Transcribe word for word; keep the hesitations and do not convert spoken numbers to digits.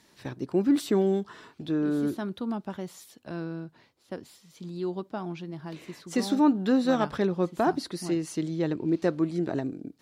faire des convulsions. De... Ces symptômes apparaissent, euh, ça, c'est lié au repas en général. C'est souvent, c'est souvent deux heures voilà, après le repas, puisque c'est, ouais. c'est lié à la, au métabolisme, à la,